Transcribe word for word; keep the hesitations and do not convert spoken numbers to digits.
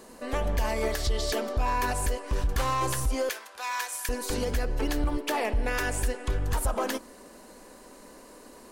Nakaya sheshem passe, nasio passe, since you have been um tired nase, asabani.